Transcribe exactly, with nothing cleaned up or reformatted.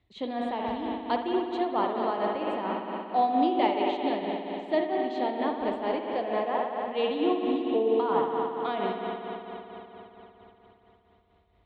क्षणासाठी अतिउच्च वारंवारतेचा ऑम्नी डायरेक्शनल सर्व दिशांना प्रसारित करणारा रेडिओ व्ही ओ आर आणि